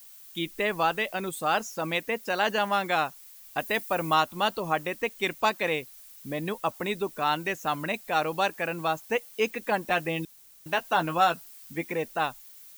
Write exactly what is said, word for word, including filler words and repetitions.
ਕੀਤੇ ਵਾਅਦੇ ਅਨੁਸਾਰ ਸਮੇਂ 'ਤੇ ਚਲਾ ਜਾਵਾਂਗਾ ਅਤੇ ਪਰਮਾਤਮਾ ਤੁਹਾਡੇ 'ਤੇ ਕਿਰਪਾ ਕਰੇ ਮੈਨੂੰ ਆਪਣੀ ਦੁਕਾਨ ਦੇ ਸਾਹਮਣੇ ਕਾਰੋਬਾਰ ਕਰਨ ਵਾਸਤੇ ਇੱਕ ਘੰਟਾ ਦੇਣ ਦਾ ਧੰਨਵਾਦ। ਵਿਕਰੇਤਾ